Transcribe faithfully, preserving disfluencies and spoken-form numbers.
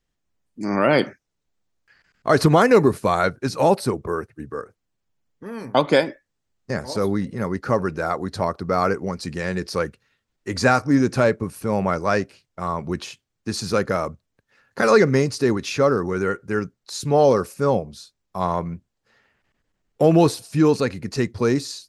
All right. All right. So my number five is also birth, rebirth. Mm. Okay. Yeah. Awesome. So we, you know, we covered that. We talked about it once again. It's like exactly the type of film I like, uh, which this is like a kind of like a mainstay with Shudder, where they're, they're smaller films. Um, almost feels like it could take place